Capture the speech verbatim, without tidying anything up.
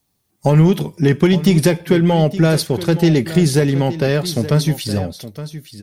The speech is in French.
En outre, les politiques actuellement en place pour traiter les crises alimentaires sont insuffisantes.